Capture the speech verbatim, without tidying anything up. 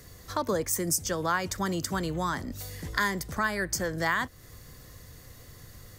public since July twenty twenty-one, and prior to that,